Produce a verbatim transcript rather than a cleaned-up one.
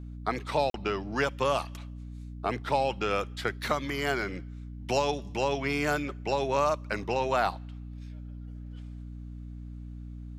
I'm called to rip up. I'm called to, to come in and blow, blow in, blow up, and blow out.